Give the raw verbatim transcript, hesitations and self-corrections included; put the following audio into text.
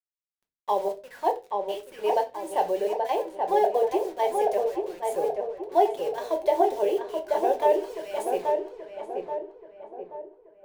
অৱশেষত চিনেমাখন চাবলৈ পাই মই অধিক উৎসাহিত হৈছোঁ। মই কেইবা সপ্তাহ ধৰি সপ্তাহৰ কাৰণে